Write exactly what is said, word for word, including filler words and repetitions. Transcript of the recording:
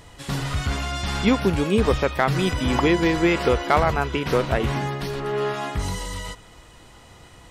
Yuk kunjungi website kami di w w w dot kalananti dot i d.